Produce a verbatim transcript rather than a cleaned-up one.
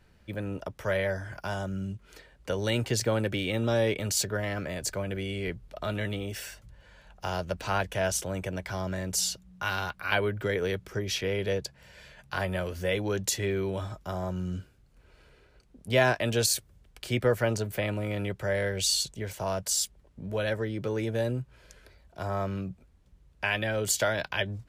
even a prayer. Um, the link is going to be in my Instagram, and it's going to be underneath uh, the podcast link in the comments. Uh, I would greatly appreciate it. I know they would too. Um, yeah, and just keep our friends and family in your prayers, your thoughts, whatever you believe in. Um, I know start, I'm